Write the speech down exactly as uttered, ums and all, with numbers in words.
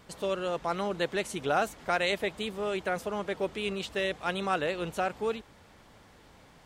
Acestor panouri de plexiglas care efectiv îi transformă pe copii în niște animale, în țarcuri.